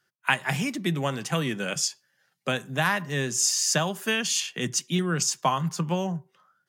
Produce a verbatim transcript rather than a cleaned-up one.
I, I hate to be the one to tell you this, but that is selfish. It's irresponsible.